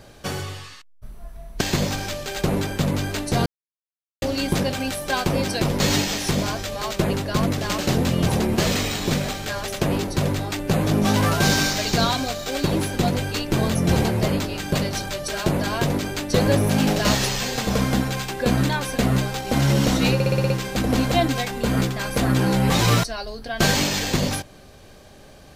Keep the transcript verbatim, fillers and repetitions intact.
પોલીસકર્મી સાથે જખમી અકસ્માતમાં વડગામના પોલીસ ઘટના સ્થળે જ મોત થયું. વડગામ પોલીસ મથકે કોન્સ્ટેબલ તરીકે ફરજ બજાવતા જગતસિંહ રાજપૂત ઘટના સ્થળે મોત નીપજ્યું છે. રિટર્ન ઘટની ઘટના સામે આવી છે. ચાલોતરાના